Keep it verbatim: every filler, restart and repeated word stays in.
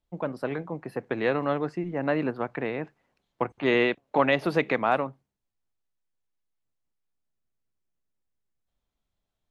cuando salgan con que se pelearon o algo así, ya nadie les va a creer, porque con eso se quemaron.